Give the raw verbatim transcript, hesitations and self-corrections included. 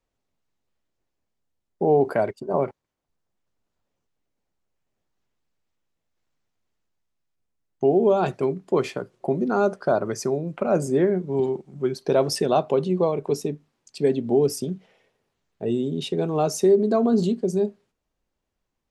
Pô, cara, que da hora. Pô, ah, então, poxa, combinado, cara. Vai ser um prazer. Vou, vou esperar você lá. Pode ir a hora que você estiver de boa, assim. Aí, chegando lá, você me dá umas dicas, né?